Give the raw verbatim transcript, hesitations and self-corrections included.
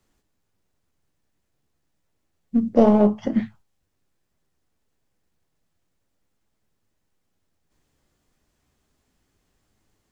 बाप रे।